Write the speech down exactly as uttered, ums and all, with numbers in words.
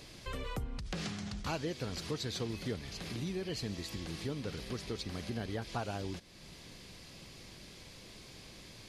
A D Transcose Soluciones, líderes en distribución de repuestos y maquinaria para